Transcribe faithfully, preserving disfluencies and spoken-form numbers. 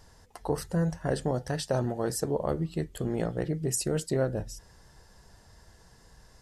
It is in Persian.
گفتند حجم آتش در مقایسه با آبی که تو میآوری بسیار زیاد است.